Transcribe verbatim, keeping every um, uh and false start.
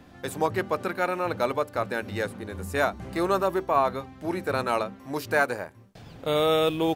इस मौके पत्रकारां नाल गलबात करदिआं डी एस पी ने दस्सिया कि उन्हां दा विभाग पूरी तरह नाल मुस्तैद है। लोक